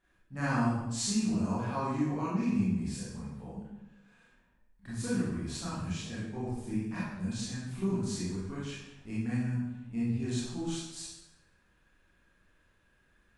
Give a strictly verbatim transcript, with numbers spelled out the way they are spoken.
"Now, see well how you are leading me," said Wingfold, considerably astonished at both the aptness and fluency with which a man in his host's